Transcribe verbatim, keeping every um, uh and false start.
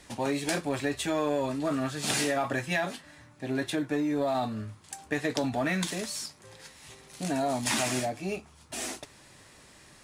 Como podéis ver, pues le he hecho, bueno, no sé si se llega a apreciar, pero le he hecho el pedido a P C Componentes. Y nada, vamos a abrir aquí.